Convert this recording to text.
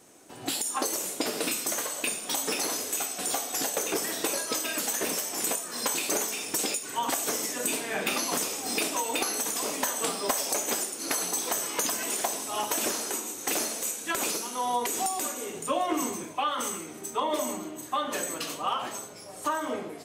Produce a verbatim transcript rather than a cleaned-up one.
交互にドンパンドンパンってやってみましょうか。さん